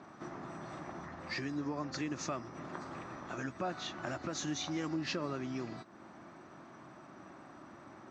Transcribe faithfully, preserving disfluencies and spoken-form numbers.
Je viens de voir entrer une femme, avec le patch à la place de signal moins cher d'Avignon.